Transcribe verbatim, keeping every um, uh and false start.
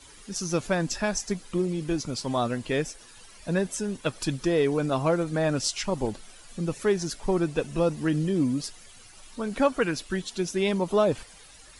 This is a fantastic, gloomy business, O modern case, an incident of today when the heart of man is troubled, when the phrase is quoted that blood renews, when comfort is preached as the aim of life.